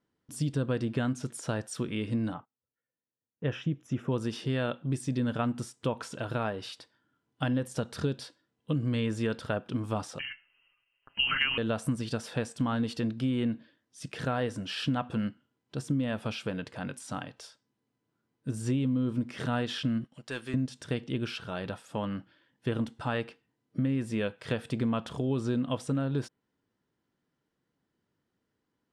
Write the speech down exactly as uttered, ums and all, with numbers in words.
sieht dabei die ganze Zeit zu E hinab. Er schiebt sie vor sich her, bis sie den Rand des Docks erreicht. Ein letzter Tritt und Maisie treibt im Wasser. Wir lassen sich das Festmahl nicht entgehen, sie kreisen, schnappen, das Meer verschwendet keine Zeit. Seemöwen kreischen und der Wind trägt ihr Geschrei davon, während Pike, Maisie, kräftige Matrosin, auf seiner Liste